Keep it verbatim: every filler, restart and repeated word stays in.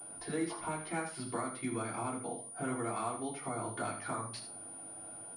Today's podcast is brought to you by Audible. Head over to audible trial dot com.